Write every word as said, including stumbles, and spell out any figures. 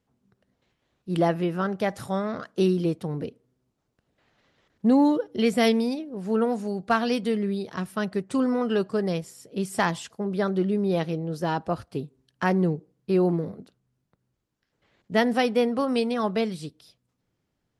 Il avait vingt-quatre ans et il est tombé. Nous, les amis, voulons vous parler de lui afin que tout le monde le connaisse et sache combien de lumière il nous a apporté, à nous et au monde. Dan Weidenbaum est né en Belgique.